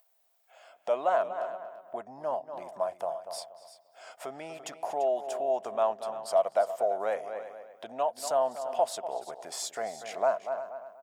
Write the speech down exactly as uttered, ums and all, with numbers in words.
The lamp would not leave my thoughts. For me to crawl toward the mountains out of that foray did not sound possible with this strange lamp.